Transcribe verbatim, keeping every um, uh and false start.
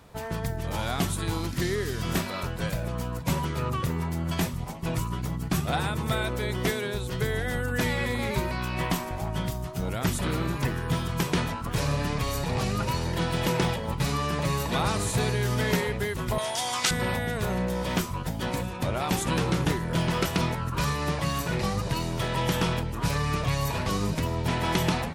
I'm still hearing about that. I might be good as Barry, but I'm still here. My city may be falling, but I'm still here.